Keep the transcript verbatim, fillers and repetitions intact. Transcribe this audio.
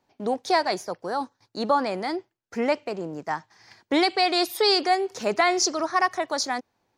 노키아가 있었고요. 이번에는 블랙베리입니다. 블랙베리 수익은 계단식으로 하락할 것이라는